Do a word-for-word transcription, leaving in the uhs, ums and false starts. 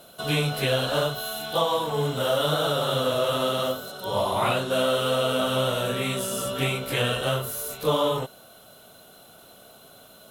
بك أفطرنا وعلى رزقك أفطرنا.